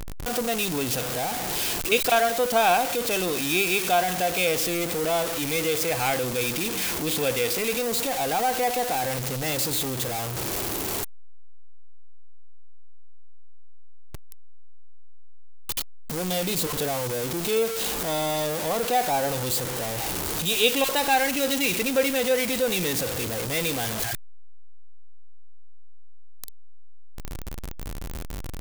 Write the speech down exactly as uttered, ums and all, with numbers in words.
तो मैं नहीं बोल सकता। एक कारण तो था कि चलो ये एक कारण था कि ऐसे थोड़ा इमेज ऐसे हार्ड हो गई थी उस वजह से, लेकिन उसके अलावा क्या क्या कारण थे मैं ऐसे सोच रहा हूँ। वो मैं भी सोच रहा हूँ भाई, क्योंकि और क्या कारण हो सकता है। ये एक लौता कारण की वजह से इतनी बड़ी मेजोरिटी तो नहीं मिल सकती भाई, मैं नहीं मानता।